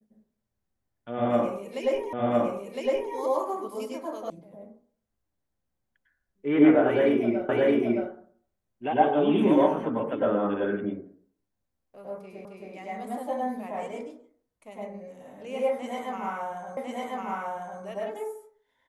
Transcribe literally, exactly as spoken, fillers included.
اه. يعني ليا يعني ليا مواقف بسيطة خالص. ايه بقى زي ايه زي ايه؟ لا قولي لي المواقف البسيطه عند المدرسين. اوكي اوكي يعني مثلا في اعدادي كان ليا خناقه مع خناقه مع مدرس